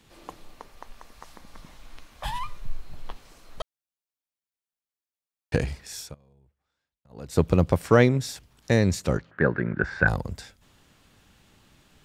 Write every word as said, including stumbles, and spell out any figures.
Okay, so now let's open up our frames and start building the sound.